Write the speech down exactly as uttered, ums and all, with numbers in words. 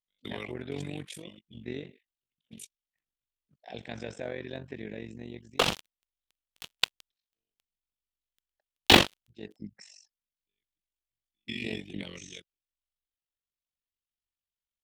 Me Luego acuerdo Disney mucho X D. de... ¿Alcanzaste a ver el anterior a Disney X D? Jetix. Y llegué a ver Jetix. ya.